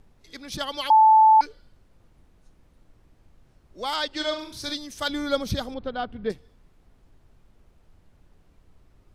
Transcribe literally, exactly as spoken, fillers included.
ibnu Cheikh Mouhamadou waajuram Serigne Fallilou la mu Cheikh Moutada tudde